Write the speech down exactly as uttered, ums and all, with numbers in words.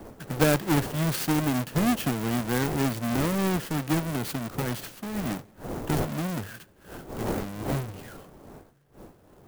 that if you sin intentionally, there is no forgiveness in Christ for you. It doesn't mean that. But I warn you,